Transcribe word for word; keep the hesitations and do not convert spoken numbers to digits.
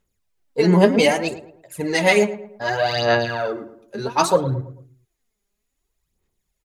المهم يعني في النهاية، آه اللي حصل